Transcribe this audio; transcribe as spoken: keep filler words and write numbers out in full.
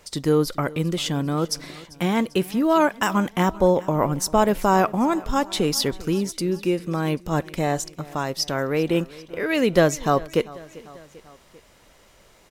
to those are in the show notes. And if you are on Apple or on Spotify or on Podchaser, please do give my podcast a five-star rating. It really does help get